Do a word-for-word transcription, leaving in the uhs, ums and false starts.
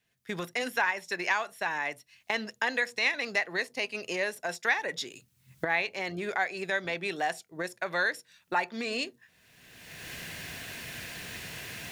people's insides to the outsides, and understanding that risk-taking is a strategy, right? And you are either maybe less risk-averse, like me,